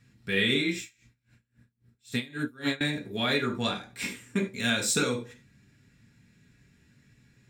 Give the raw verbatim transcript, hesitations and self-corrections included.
beige, standard granite, white, or black. Yeah, so